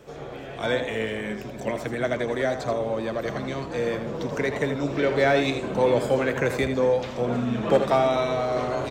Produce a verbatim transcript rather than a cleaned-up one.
Vale, eh, tú conoces bien la categoría, has estado ya varios años. Eh, ¿Tú crees que el núcleo que hay con los jóvenes creciendo con poca